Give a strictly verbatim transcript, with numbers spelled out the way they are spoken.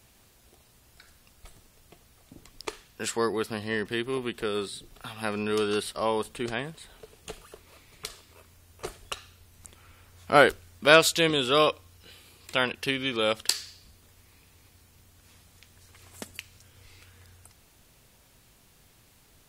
Just work with me here, people, because I'm having to do this all with two hands. Alright, valve stem is up. Turn it to the left.